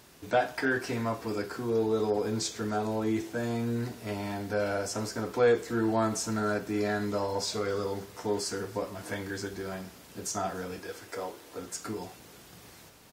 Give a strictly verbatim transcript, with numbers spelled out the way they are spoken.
Betker came up with a cool little instrumental-y thing, and uh, so I'm just going to play it through once, and then at the end I'll show you a little closer of what my fingers are doing. It's not really difficult, but it's cool.